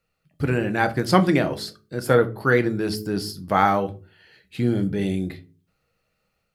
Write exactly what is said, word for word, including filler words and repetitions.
put it in a napkin, something else, instead of creating this this vile human being